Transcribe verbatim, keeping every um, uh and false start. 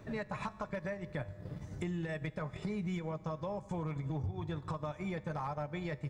لن يتحقق ذلك إلا بتوحيد وتضافر الجهود القضائية العربية